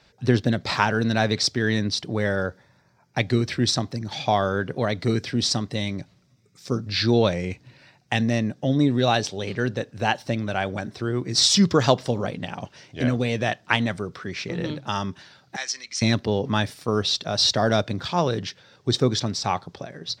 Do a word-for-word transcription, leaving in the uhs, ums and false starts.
there's been a pattern that I've experienced where I go through something hard or I go through something for joy and then only realize later that that thing that I went through is super helpful right now yeah. in a way that I never appreciated. Mm-hmm. Um, as an example, my first uh, startup in college was focused on soccer players.